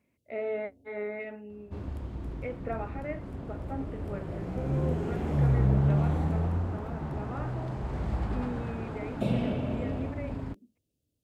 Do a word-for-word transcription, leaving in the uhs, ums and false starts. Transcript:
Eh, eh, el trabajar es bastante fuerte. Todo prácticamente trabajo, trabajo, trabajo, trabajo. Y de ahí tienes el día libre